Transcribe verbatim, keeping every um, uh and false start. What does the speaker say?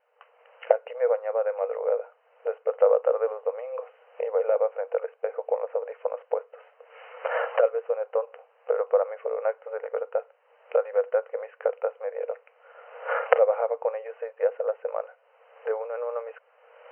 Aquí me bañaba de madrugada, despertaba tarde los domingos y bailaba frente al espejo con los audífonos puestos. Tal vez suene tonto, pero para mí fue un acto de libertad, la libertad que mis cartas me dieron. Trabajaba con ellos seis días a la semana, de uno en uno mis